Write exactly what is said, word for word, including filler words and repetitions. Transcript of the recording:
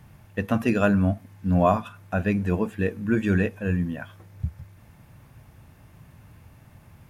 est intégralement noir avec des reflets bleu-violet à la lumière.